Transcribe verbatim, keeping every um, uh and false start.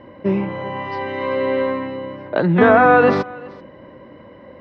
Another